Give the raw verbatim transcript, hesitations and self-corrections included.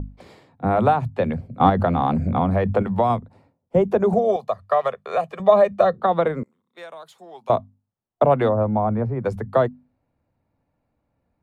ää, lähtenyt aikanaan. On heittänyt vaan, heittänyt huulta, kaveri, lähtenyt vaan heittää kaverin vieraaksi huulta radio-ohjelmaan ja siitä sitten kaikki